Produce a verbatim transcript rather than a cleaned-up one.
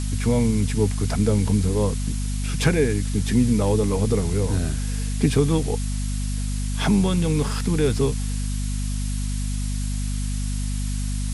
중앙지법 그 담당 검사가 수차례 증인 좀 나와달라고 하더라고요. 네. 그래서 저도 한 번 정도 하도 그래서